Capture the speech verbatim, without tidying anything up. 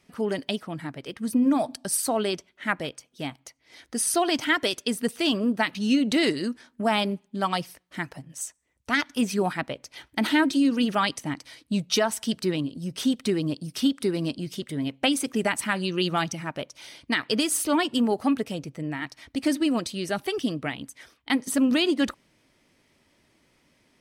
call an acorn habit. It was not a solid habit yet. The solid habit is the thing that you do when life happens. That is your habit. And how do you rewrite that? You just keep doing it. You keep doing it. You keep doing it. You keep doing it. Basically, that's how you rewrite a habit. Now, it is slightly more complicated than that because we want to use our thinking brains. And some really good